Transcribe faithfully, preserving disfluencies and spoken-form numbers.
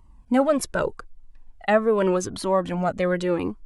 No one spoke. Everyone was absorbed in what they were doing.